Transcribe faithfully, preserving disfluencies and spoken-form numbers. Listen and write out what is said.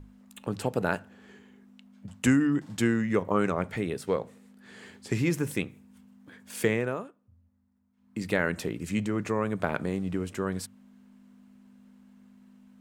On top of that, do do your own I P as well. So here's the thing. Fan art is guaranteed. If you do a drawing of Batman, you do a drawing of